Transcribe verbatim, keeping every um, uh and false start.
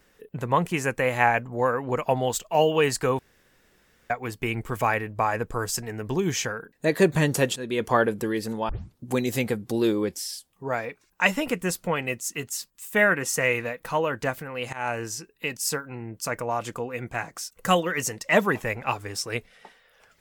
the monkeys that they had were would almost always go that was being provided by the person in the blue shirt. That could potentially be a part of the reason why when you think of blue, it's... Right. I think at this point, it's it's fair to say that color definitely has its certain psychological impacts. Color isn't everything, obviously,